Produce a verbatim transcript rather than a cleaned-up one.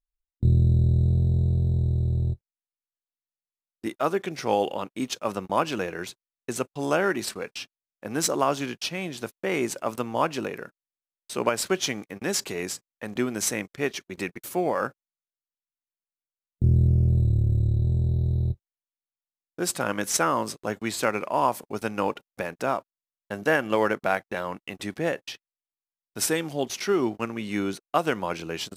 The other control on each of the modulators is a polarity switch, and this allows you to change the phase of the modulator. So by switching in this case and doing the same pitch we did before, this time it sounds like we started off with a note bent up and then lowered it back down into pitch. The same holds true when we use other modulations